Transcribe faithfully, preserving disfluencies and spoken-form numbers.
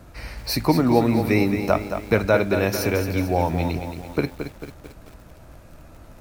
Siccome l'uomo inventa per dare benessere agli uomini, per, per, per,